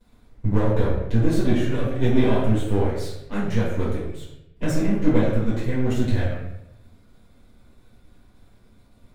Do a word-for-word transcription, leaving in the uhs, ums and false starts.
Welcome to this edition of In the Author's Voice. I'm Jeff Williams. As the aftermath of the terrorist attack